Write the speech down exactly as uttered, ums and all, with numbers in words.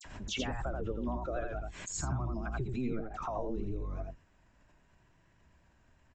Jaffa that'll knock over someone like a Virat Kohli or a